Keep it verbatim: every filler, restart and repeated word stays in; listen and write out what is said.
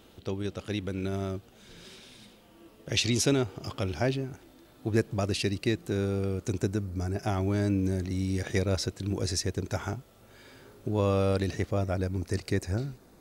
توي تقريبا عشرين سنة أقل حاجة، وبدأت بعض الشركات تنتدب معنا أعوان لحراسة المؤسسات متاعها وللحفاظ على ممتلكاتها.